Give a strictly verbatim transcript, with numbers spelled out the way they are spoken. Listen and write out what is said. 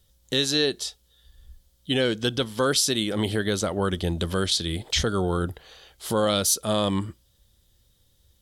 Is it, you know, the diversity? I mean, here goes that word again, diversity, trigger word for us. Um,